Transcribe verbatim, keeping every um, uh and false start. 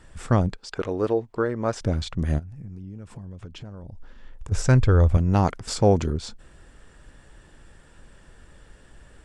In front stood a little gray-mustached man in the uniform of a general, the center of a knot of soldiers.